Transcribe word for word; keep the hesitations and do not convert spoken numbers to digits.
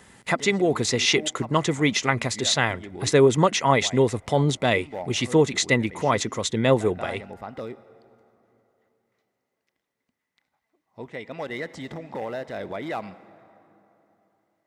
Captain Walker says ships could not have reached Lancaster Sound, as there was much ice north of Ponds Bay, which he thought extended quite across to Melville Bay.